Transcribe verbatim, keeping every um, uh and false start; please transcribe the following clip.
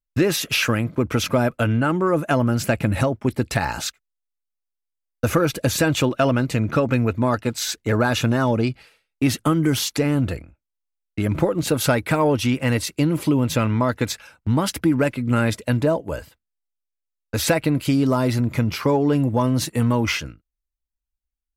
This shrink would prescribe a number of elements that can help with the task. The first essential element in coping with markets' irrationality is understanding. The importance of psychology and its influence on markets must be recognized and dealt with. The second key lies in controlling one's emotion.